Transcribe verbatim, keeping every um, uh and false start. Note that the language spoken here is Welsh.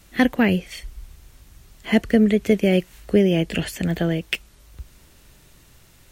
Ar gwaith, heb gymryd dyddiau gwyliau dros y Nadolig.